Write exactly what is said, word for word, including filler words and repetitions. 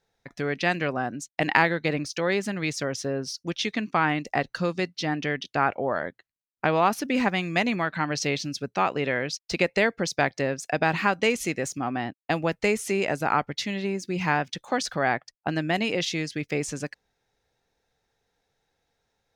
through a gender lens and aggregating stories and resources, which you can find at covid gendered dot org. I will also be having many more conversations with thought leaders to get their perspectives about how they see this moment and what they see as the opportunities we have to course correct on the many issues we face as a